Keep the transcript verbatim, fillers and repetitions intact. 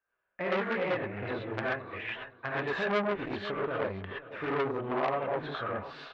Every enemy has vanished, and eternal peace proclaimed through the blood of his cross.